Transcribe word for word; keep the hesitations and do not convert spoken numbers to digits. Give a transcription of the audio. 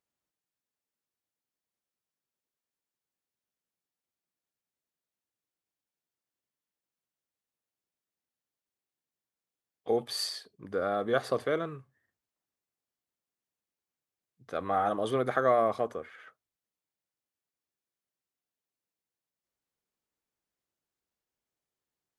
أوبس! ده بيحصل فعلًا؟ طب ما على ما أظن دي حاجة خطر.